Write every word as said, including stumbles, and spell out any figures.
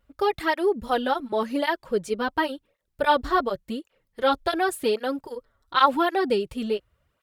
ଙ୍କଠାରୁ ଭଲ ମହିଳା ଖୋଜିବା ପାଇଁ ପ୍ରଭାବତୀ ରତନ ସେନ୍‌ଙ୍କୁ ଆହ୍ୱାନ ଦେଇଥିଲେ ।